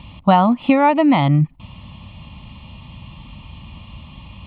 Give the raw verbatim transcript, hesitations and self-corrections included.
Well, here are the men.